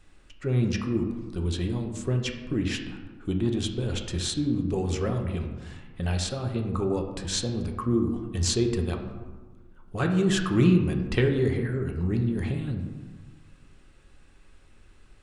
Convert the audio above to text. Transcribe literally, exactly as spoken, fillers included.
Strange group, there was a young French priest who did his best to soothe those around him, and I saw him go up to some of the crew and say to them, "Why do you scream and tear your hair and wring your hand?"